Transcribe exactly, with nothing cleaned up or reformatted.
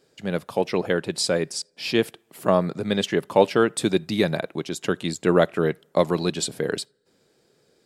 of cultural heritage sites shift from the Ministry of Culture to the Diyanet, which is Turkey's Directorate of Religious Affairs.